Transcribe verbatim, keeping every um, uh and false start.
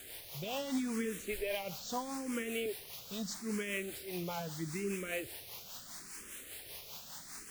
then you will see there are so many instruments in my within my